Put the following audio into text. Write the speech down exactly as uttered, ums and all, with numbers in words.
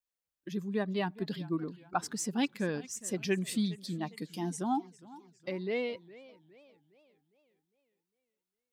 j'ai voulu amener un peu de rigolo. Parce que c'est vrai que cette jeune fille qui n'a que quinze ans, elle est